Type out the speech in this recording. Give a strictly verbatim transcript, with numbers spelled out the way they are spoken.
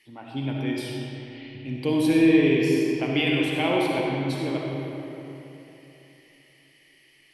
Imagínate eso. Entonces, también los caos y la convivencia de la